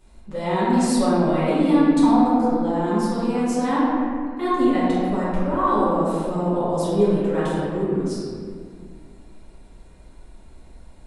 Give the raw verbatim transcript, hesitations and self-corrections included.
Then he swam away, and Tom glanced what he had said, and he acted quite proud of uh, what was really dreadful rumors.